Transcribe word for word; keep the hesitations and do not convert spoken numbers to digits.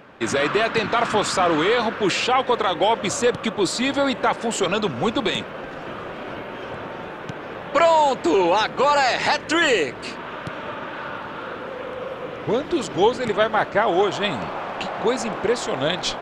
A ideia é tentar forçar o erro, puxar o contragolpe sempre que possível e está funcionando muito bem. Pronto, agora é hat-trick. Quantos gols ele vai marcar hoje, hein? Que coisa impressionante.